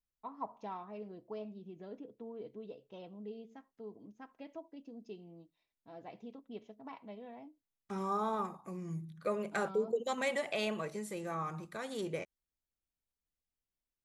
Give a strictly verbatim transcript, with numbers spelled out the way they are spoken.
có học trò hay là người quen gì thì giới thiệu tôi để tôi dạy kèm luôn đi, sắp tôi cũng sắp kết thúc cái chương trình ờ, dạy thi tốt nghiệp cho các bạn đấy rồi đấy. Ờ, ừm, công, à, tôi Ờ, cũng có mấy đứa em ở trên Sài Gòn thì có gì để